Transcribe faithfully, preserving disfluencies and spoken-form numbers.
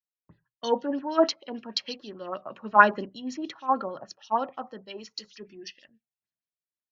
OpenWrt, in particular, provides an easy toggle as part of the base distribution.